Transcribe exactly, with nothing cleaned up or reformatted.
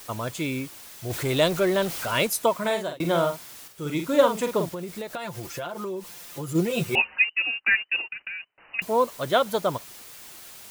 कामाची मुखेल्यांकडल्यान कांयच तोखणाय जाली ना, तरीकय आमचे कंपनींतले कांय हुशार लोक अजूनय हे पळोवन अजाप जाता म्हाका.